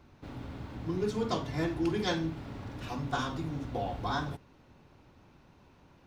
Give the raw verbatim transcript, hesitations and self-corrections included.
มึงก็ช่วยตอบแทนกูด้วยกันทำตามที่กูบอกบ้าง